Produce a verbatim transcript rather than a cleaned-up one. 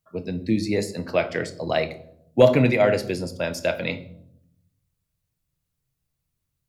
with enthusiasts and collectors alike. Welcome to the Artist Business Plan, Stephanie.